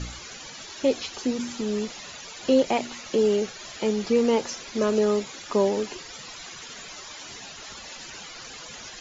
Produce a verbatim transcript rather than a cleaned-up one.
H T C, A X A, and Dumex Mamil Gold.